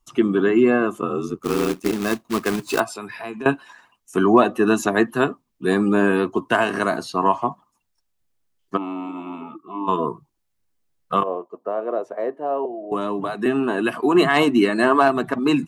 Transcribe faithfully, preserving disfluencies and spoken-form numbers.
اسكندرية، فذكرياتي هناك ما كانتش أحسن حاجة في الوقت ده ساعتها، لأن كنت هغرق الصراحة. ف اه اه كنت هغرق ساعتها و- وبعدين لحقوني عادي، يعني انا ما ما كملتش.